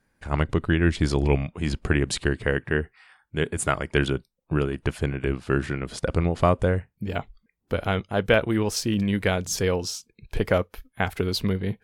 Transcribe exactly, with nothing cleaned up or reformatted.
comic book readers, he's a little, he's a pretty obscure character. It's not like there's a really definitive version of Steppenwolf out there. Yeah, but I, I bet we will see New Gods sales pick up after this movie.